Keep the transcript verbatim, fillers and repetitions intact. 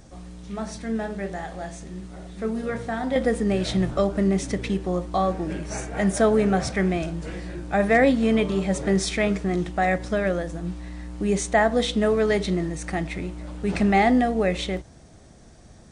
Must remember that lesson, for we were founded as a nation of openness to people of all beliefs, and so we must remain. Our very unity has been strengthened by our pluralism. We establish no religion in this country. We command no worship.